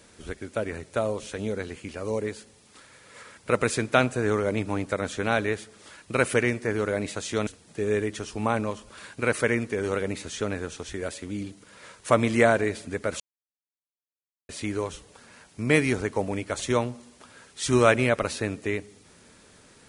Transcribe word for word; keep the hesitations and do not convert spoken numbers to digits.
secretarias de Estado, señores legisladores, representantes de organismos internacionales, referentes de organizaciones de derechos humanos, referentes de organizaciones de sociedad civil, familiares de personas fallecidos, medios de comunicación, ciudadanía presente,